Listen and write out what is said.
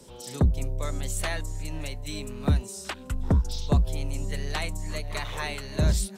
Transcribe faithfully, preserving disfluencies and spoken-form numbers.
Looking for myself in my demons, walking in the light like a high lust.